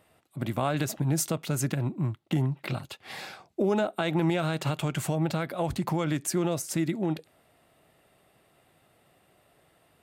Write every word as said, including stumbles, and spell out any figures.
Aber die Wahl des Ministerpräsidenten ging glatt. Ohne eigene Mehrheit hat heute Vormittag auch die Koalition aus C D U und